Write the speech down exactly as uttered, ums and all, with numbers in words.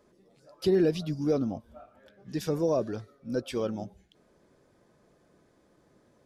Quel est l'avis du Gouvernement ? Défavorable, naturellement.